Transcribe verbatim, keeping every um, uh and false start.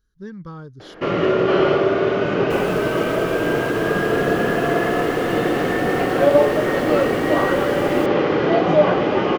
then by the Spirit.